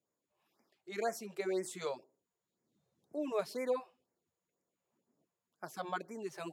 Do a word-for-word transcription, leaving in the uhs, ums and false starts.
Y Racing que venció uno a cero a San Martín de San